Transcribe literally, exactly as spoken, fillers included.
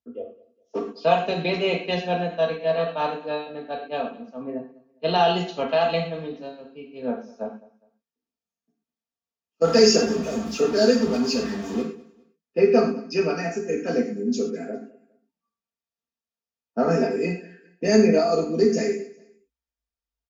स्वार्थ वेदे एक्सेस गर्ने तरिका र पारित गर्ने तरिका भन्ने संविधान त्यसलाई अलि छोटाएर लेख्न मिल्छ कि के गर्छ सर? छोटाइसक्यो त, छोटाएरै त भनिसक्यो मैले। त्यही त जे भनेको छ त्यही त लेख्दिनु छोटाएर। हामीलाई त्यहाँनिर अरू कुरै चाहियो।